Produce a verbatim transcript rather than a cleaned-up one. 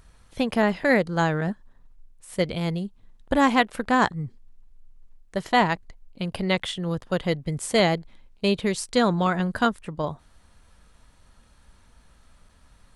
"Think I heard, Lyra," said Annie, "but I had forgotten." The fact, in connection with what had been said, made her still more uncomfortable.